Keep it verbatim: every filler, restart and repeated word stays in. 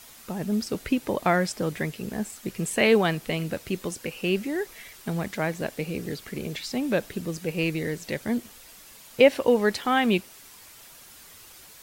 by them. So people are still drinking this. We can say one thing, but people's behavior and what drives that behavior is pretty interesting, but people's behavior is different. If over time you